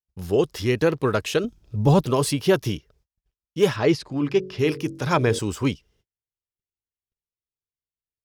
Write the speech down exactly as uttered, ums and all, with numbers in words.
वो theatre production बहुत नौसिखिया थी। ये हाई स्कूल के खेल की तरह महसूस हुई।